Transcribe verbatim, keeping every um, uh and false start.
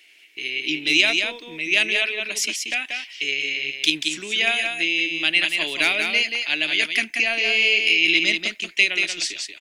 eh, inmediato, mediano y largo placista eh, que influya de manera favorable a la mayor cantidad de elementos que integran la sociedad.